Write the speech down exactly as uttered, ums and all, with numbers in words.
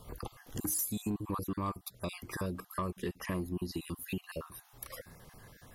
The scene was marked by a drug-counter trans music of free love.